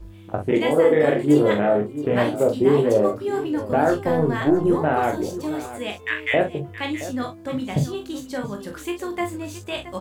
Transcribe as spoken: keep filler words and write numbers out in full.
皆さんこんにちは。毎月だいいち木曜日のこの時間はようこそ視聴室へ。蟹市の富田茂樹市長を直接お尋ねしてお